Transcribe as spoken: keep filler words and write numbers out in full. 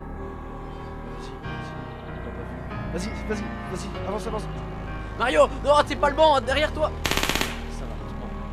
Vas-y, vas-y, vas-y, vas-y, avance, avance. Mario, non, c'est pas le banc, derrière toi.